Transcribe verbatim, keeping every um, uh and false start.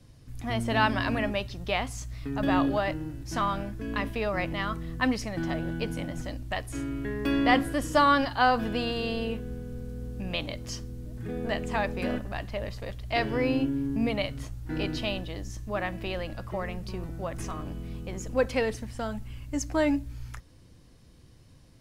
And I said, I'm, I'm going to make you guess about what song I feel right now. I'm just going to tell you, it's Innocent. That's, that's the song of the minute. That's how I feel about Taylor Swift. Every minute it changes what I'm feeling according to what song is, what Taylor Swift song is playing.